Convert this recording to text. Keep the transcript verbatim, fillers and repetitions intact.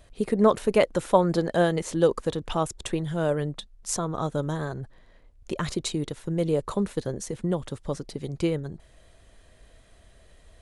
He could not forget the fond and earnest look that had passed between her and some other man, the attitude of familiar confidence, if not of positive endearment.